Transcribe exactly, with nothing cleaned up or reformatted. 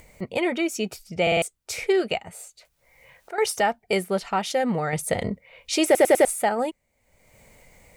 and introduce you to today's two guests. First up is Latasha Morrison. She's a selling